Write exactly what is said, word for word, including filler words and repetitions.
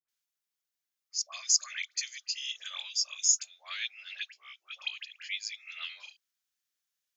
Sparse connectivity allows us to widen the network without increasing the number of